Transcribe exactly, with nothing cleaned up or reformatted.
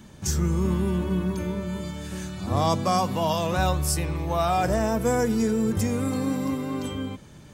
True, above all else in whatever you do.